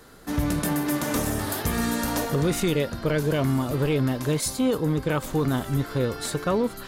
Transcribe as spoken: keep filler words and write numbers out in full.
В эфире программа «Время гостей». У микрофона Михаил Соколов.